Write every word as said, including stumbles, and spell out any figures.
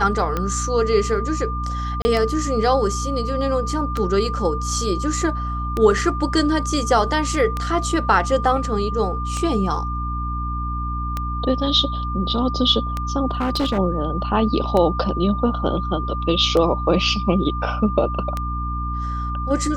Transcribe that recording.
想找人说这事儿，就是，哎呀，就是你知道我心里就是那种像堵着一口气，就是我是不跟他计较，但是他却把这当成一种炫耀。对，但是你知道，就是像他这种人，他以后肯定会狠狠的被社会上一课的。我只